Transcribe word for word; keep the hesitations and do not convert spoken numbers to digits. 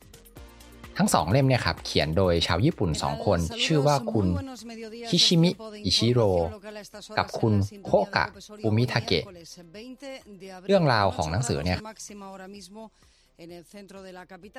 ทั้งสองเล่มเนี่ยครับเขียนโดยชาวญี่ปุ่นสองคนชื่อว่าคุณฮิชิมิอิชิโร่กับคุณโคกะอุมิทาเกะเรื่องราวของหนังสือเนี่ย